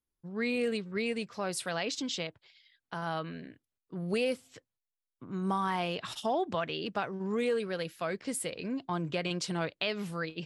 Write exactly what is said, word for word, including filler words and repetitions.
really, really close relationship um, with my whole body, but really, really focusing on getting to know every